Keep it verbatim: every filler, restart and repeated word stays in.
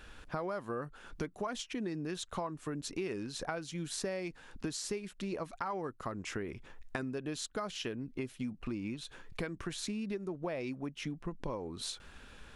However, the question in this conference is, as you say, the safety of our country, and the discussion, if you please, can proceed in the way which you propose.